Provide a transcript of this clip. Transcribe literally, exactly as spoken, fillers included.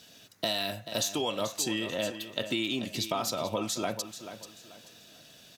er, er stor nok til, at, at det egentlig kan spare sig at holde så langt.